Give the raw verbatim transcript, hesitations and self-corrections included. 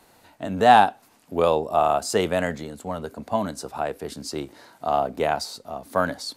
And that will uh, save energy. It's one of the components of high efficiency uh, gas uh, furnace.